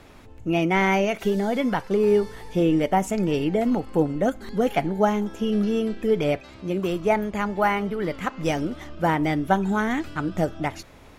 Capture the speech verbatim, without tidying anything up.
Ngày nay khi nói đến Bạc Liêu thì người ta sẽ nghĩ đến một vùng đất với cảnh quan thiên nhiên tươi đẹp, những địa danh tham quan du lịch hấp dẫn và nền văn hóa ẩm thực đặc sắc.